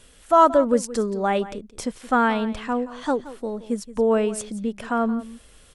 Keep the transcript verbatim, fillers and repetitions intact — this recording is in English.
Father was delighted to find how helpful his boys had become.